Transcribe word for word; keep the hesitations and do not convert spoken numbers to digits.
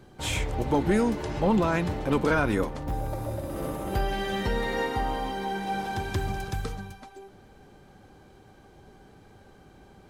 Op mobiel, online en op radio.